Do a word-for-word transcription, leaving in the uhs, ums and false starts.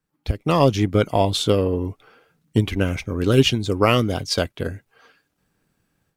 technology, but also international relations around that sector.